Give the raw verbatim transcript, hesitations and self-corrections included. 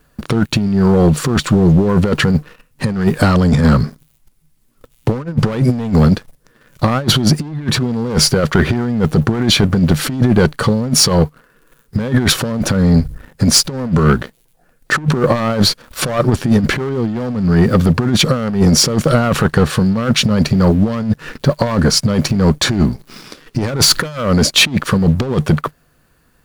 thirteen-year-old First World War veteran Henry Allingham. Born in Brighton, England, Ives was eager to enlist after hearing that the British had been defeated at Colenso, Magersfontein, and Stormberg. Trooper Ives fought with the Imperial Yeomanry of the British Army in South Africa from March nineteen oh one to August nineteen oh two. He had a scar on his cheek from a bullet that